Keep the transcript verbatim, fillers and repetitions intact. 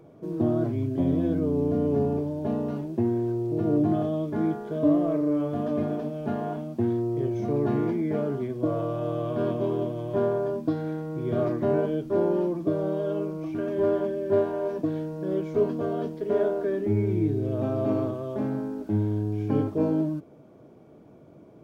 Marinero, una guitarra que solía llevar, y al recordarse de su patria querida se con